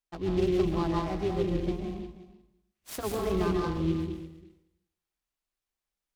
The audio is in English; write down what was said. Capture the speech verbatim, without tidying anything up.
that we made from water every living thing? So will they not believe?